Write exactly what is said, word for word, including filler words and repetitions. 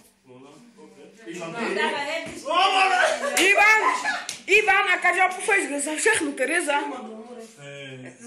Ivan, Ivan, a Kadziapu fez, zawsze mu Teresa.